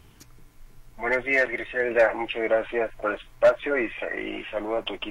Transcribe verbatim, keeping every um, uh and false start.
Buenos días, Griselda. Muchas gracias por el espacio y, y saludo a tu equipo.